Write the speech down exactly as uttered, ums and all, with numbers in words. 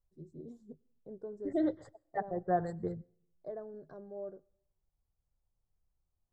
Sí, sí. Entonces era, Claro, claro, entiendo. era un amor